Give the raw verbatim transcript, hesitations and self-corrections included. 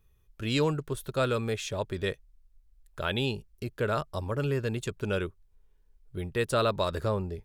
Pre owned పుస్తకాలు అమ్మే shop ఇదే, కానీ ఇక్కడ అమ్మడం లేదని చెప్తున్నారు. వింటే చాలా బాధగా ఉంది.